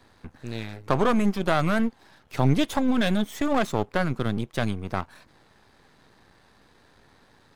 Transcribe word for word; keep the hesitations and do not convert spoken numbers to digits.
네. 더불어민주당은 경제청문회는 수용할 수 없다는 그런 입장입니다.